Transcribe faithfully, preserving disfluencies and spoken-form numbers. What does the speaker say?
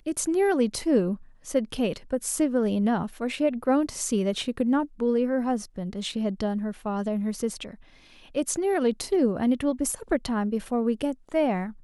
"It's nearly two," said Kate, but civilly enough, for she had grown to see that she could not bully her husband as she had done her father and her sister. "It's nearly two, and it will be supper time before we get there."